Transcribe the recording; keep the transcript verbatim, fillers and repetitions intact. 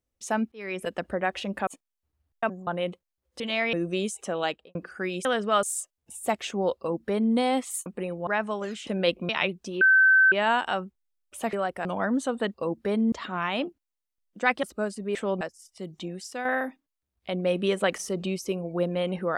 Some theories that the production company wanted generic movies to like increase as well as sexual openness. Company revolution to make the idea of sexual like norms of the open time. Dracula's supposed to be a seducer and maybe is like seducing women who are